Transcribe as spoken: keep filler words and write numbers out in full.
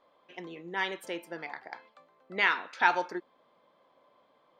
in the United States of America. Now, travel through